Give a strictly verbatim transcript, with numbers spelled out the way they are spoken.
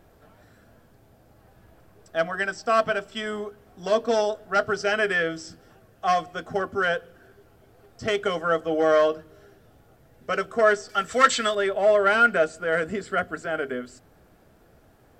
And we're going to stop at a few local representatives of the corporate takeover of the world. But of course, unfortunately, all around us, there are these representatives.